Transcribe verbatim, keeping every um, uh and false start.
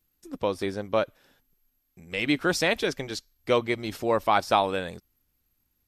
to the postseason, but maybe Chris Sanchez can just go give me four or five solid innings.